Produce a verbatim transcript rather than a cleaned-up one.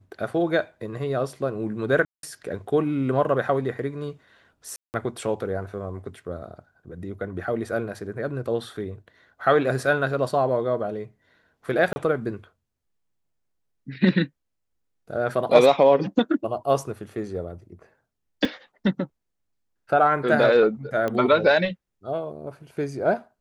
افوجئ ان هي اصلا، والمدرس كان كل مره بيحاول يحرجني، بس انا كنت شاطر يعني، فما ما كنتش ب- بدي، وكان بيحاول يسالني اسئله: يا ابني تبص فين، وحاول يسالني اسئله صعبه واجاوب عليه، وفي الاخر طلع بنته. آه، ده فنقصني حوار. فنقصني في الفيزياء بعد كده، فلعنتها بقى ده انت يا ابوها. مدرسة يعني. اه في الفيزياء.